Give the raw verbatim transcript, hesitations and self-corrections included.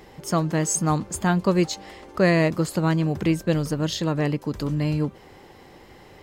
s Vesnom Stanković, koja je gostovanjem u Brisbaneu završila veliku turneju.